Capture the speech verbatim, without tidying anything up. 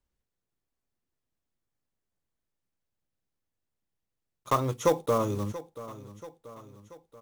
Kanka çok daha iyi lan. Çok daha iyi lan. Çok daha iyi lan. Çok daha